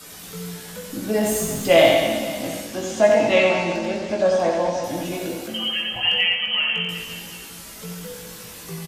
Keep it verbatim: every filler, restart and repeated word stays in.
this day. It's the second day when he's with the disciples, and Jesus